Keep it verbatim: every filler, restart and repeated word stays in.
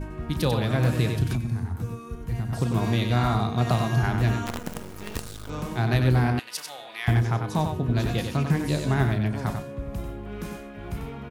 พี่โจเนี่ยก็จะเตรียมชุดคำถามนะครับคุณหมอเมย์ก็มาตอบคำถามอย่างในเวลาหนึ่งชั่วโมงเนี่ยนะครับครอบคลุมรายละเอียดค่อนข้างเยอะมากเลยนะครับ